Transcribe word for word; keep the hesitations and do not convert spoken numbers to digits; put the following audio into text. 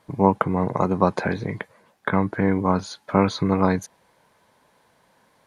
Walkman advertising campaign was personalized.